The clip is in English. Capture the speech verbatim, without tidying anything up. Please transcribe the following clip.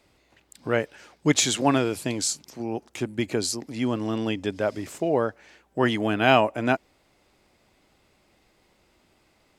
Right, which is one of the things, because you and Lindley did that before, where you went out, and that